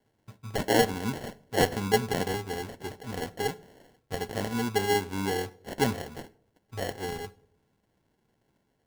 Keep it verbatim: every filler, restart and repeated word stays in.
the evidence that in Big Brother was disconnected, but apparently there were real skinheads that were